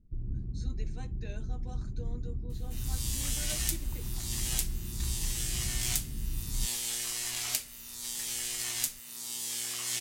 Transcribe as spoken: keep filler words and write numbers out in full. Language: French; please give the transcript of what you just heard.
sont des facteurs importants de concentration de l'activité.